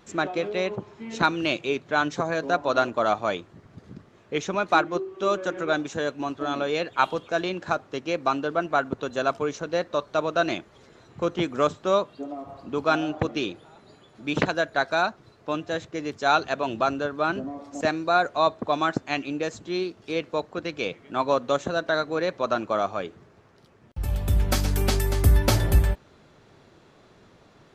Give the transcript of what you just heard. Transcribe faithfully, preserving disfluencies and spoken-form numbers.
মার্কেটের সামনে এই ত্রাণ সহায়তা প্রদান করা হয়। এই সময় পার্বত্য চট্টগ্রাম বিষয়ক মন্ত্রণালয়ের আপৎকালীন খাত থেকে বান্দরবান পার্বত্য জেলা পরিষদের তত্ত্বাবধানে ক্ষতিগ্রস্ত দোকানপ্রতি বিশ হাজার টাকা, পঞ্চাশ কেজি চাল এবং Bandarban chamber of commerce and industry এর পক্ষ থেকে নগদ দশ হাজার টাকা করে প্রদান করা হয়।